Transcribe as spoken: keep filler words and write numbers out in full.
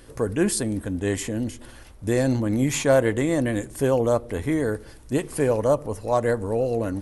producing conditions, then when you shut it in and it filled up to here, it filled up with whatever oil and